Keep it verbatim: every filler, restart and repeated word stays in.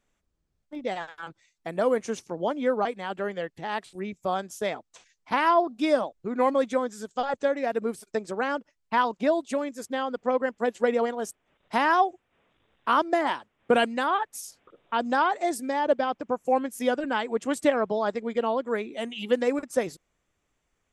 down and no interest for one year right now during their tax refund sale. Hal Gill, who normally joins us at five thirty, I had to move some things around. Hal Gill joins us now in the program, Preds radio analyst. Hal, I'm mad, but I'm not I'm not as mad about the performance the other night, which was terrible. I think we can all agree, and even they would say so.